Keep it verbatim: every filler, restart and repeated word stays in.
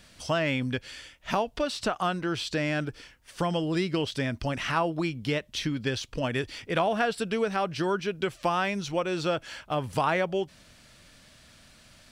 claimed. Help us to understand from a legal standpoint how we get to this point. It, it all has to do with how Georgia defines what is a, a viable